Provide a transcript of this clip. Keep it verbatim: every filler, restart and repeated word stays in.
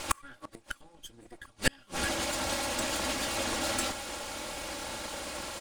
crowd and called to me to come down.